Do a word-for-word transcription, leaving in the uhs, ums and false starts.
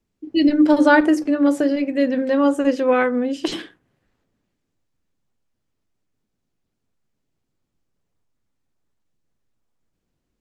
Dedim pazartesi günü masaja gidelim. Ne masajı varmış?